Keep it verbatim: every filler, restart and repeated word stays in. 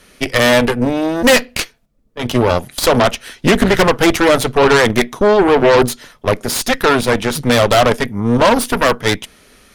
and Nick. Thank you all so much. You can become a Patreon supporter and get cool rewards like the stickers I just mailed out. I think most of our patrons